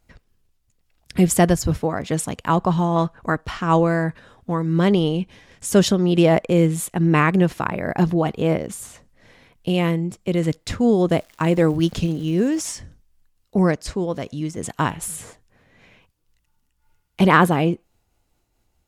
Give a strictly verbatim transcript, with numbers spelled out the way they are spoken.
I've said this before, just like alcohol or power or money, social media is a magnifier of what is. And it is a tool that either we can use or a tool that uses us. And as I